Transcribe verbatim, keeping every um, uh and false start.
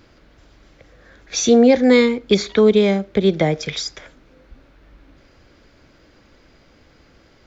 всемирная история предательств